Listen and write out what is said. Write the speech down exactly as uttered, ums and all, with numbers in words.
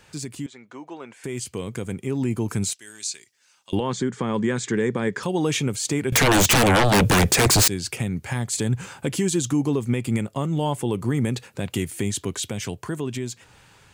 is accusing Google and Facebook of an illegal conspiracy. A lawsuit filed yesterday by a coalition of state attorneys general led by Texas's Ken Paxton accuses Google of making an unlawful agreement that gave Facebook special privileges